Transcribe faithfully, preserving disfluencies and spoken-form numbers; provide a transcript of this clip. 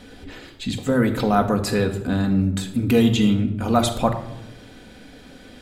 She's very collaborative and engaging. Her last pod